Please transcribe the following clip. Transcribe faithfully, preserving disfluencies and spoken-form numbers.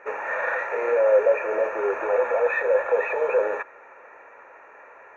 Et euh, là, je venais de, de rebrancher la station. J'avais